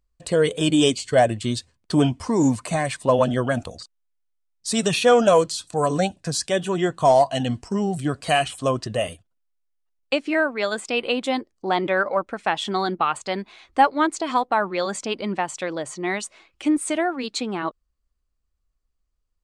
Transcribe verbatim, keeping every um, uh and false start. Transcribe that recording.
eighty-eight strategies to improve cash flow on your rentals. See the show notes for a link to schedule your call and improve your cash flow today. If you're a real estate agent, lender, or professional in Boston that wants to help our real estate investor listeners, consider reaching out